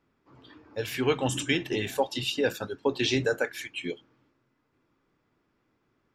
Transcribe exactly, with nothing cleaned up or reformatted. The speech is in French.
Elle fut reconstruite et fortifiée afin de protéger d'attaques futures.